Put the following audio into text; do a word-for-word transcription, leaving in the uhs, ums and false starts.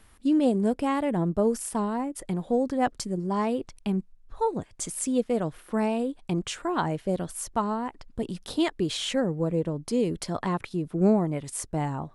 You may look at it on both sides and hold it up to the light and pull it to see if it'll fray and try if it'll spot, but you can't be sure what it'll do till after you've worn it a spell.